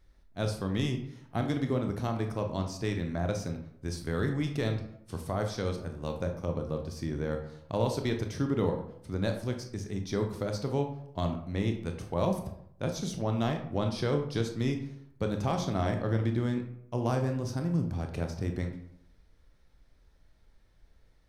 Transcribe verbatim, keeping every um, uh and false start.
As for me, I'm going to be going to the Comedy Club on State in Madison this very weekend for five shows. I love that club. I'd love to see you there. I'll also be at the Troubadour for the Netflix is a Joke Festival on May the twelfth. That's just one night, one show, just me. But Natasha and I are going to be doing a live Endless Honeymoon podcast taping